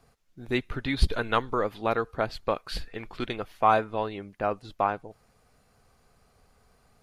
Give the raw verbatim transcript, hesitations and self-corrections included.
They produced a number of letterpress books, including a five-volume Doves Bible.